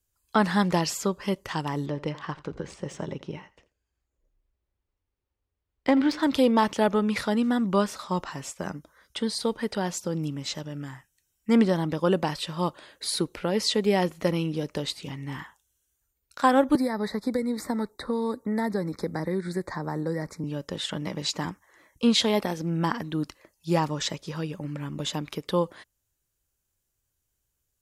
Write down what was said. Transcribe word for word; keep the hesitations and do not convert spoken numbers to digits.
آن هم در صبح تولد هفتاد و سه سالگیت. امروز هم که این مطلب رو میخوانی من باز خواب هستم، چون صبح تو است و نیمه شب من. نمیدانم به قول بچه ها سورپرایز شدی از دیدن این یادداشت یا نه. قرار بود یواشکی بنویسم و تو ندانی که برای روز تولدت این یادداشت رو نوشتم. این شاید از معدود یواشکی های عمرم باشم که تو